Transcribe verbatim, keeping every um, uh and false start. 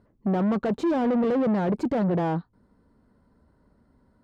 நம்ம கட்சி ஆளுங்களே என்ன அடிச்சிட்டாங்கடா.